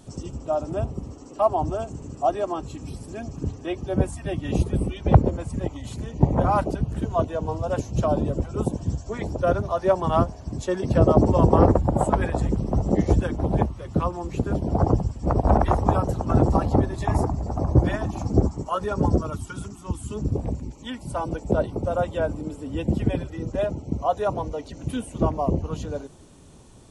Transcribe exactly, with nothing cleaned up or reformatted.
iktidarının tamamı Adıyaman çiftçisinin beklemesiyle geçti, suyu beklemesiyle geçti ve artık tüm Adıyamanlara şu çağrı yapıyoruz. Bu iktidarın Adıyaman'a çelik yana bulama, su verecek gücü de kudreti de kalmamıştır. Biz bu yatırımları takip edeceğiz ve Adıyamanlara sözümüz olsun. İlk sandıkta iktidara geldiğimizde, yetki verildiğinde Adıyaman'daki bütün sulama projeleri